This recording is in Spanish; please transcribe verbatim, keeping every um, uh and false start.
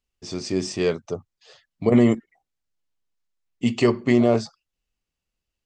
Eso sí es cierto. Bueno, ¿y, y qué opinas?